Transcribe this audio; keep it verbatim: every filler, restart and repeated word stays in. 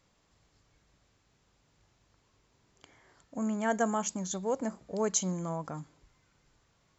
у меня домашних животных очень много